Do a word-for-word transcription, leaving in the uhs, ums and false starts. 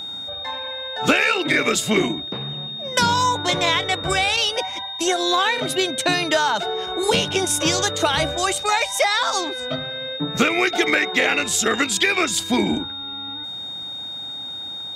They'll give us food. No, Banana Brain. The alarm's been turned off. We can steal the Triforce for ourselves. Then we can make Ganon's servants give us food.